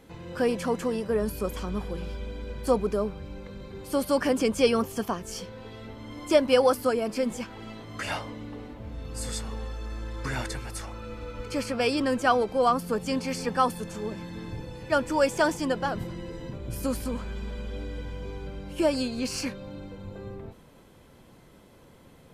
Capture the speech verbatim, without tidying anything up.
可以抽出一个人所藏的回忆，做不得伪。苏苏恳请借用此法器，鉴别我所言真假。不要，苏苏，不要这么做。这是唯一能将我过往所经之事告诉诸位，让诸位相信的办法。苏苏愿意一试。